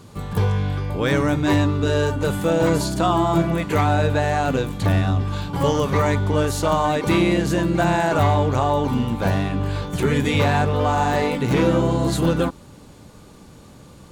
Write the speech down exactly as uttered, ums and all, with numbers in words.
We remembered the first time we drove out of town, full of reckless ideas in that old Holden van, through the Adelaide hills with a